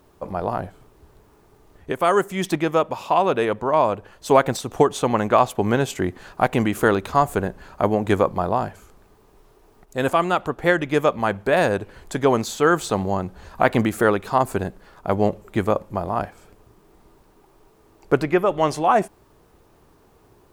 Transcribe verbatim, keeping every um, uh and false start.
up my life. If I refuse to give up a holiday abroad so I can support someone in gospel ministry, I can be fairly confident I won't give up my life. And if I'm not prepared to give up my bed to go and serve someone, I can be fairly confident I won't give up my life. But to give up one's life